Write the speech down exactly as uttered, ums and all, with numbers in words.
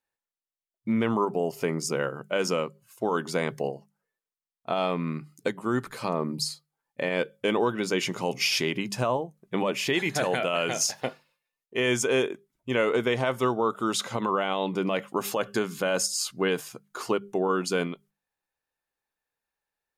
memorable things there. As a, for example, um, a group comes at an organization called ShadyTel. And what ShadyTel does is, it, you know, they have their workers come around in like reflective vests with clipboards and